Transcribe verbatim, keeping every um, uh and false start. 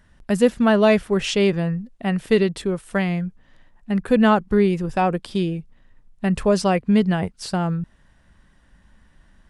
as if my life were shaven and fitted to a frame, and could not breathe without a key, and 'twas like midnight some.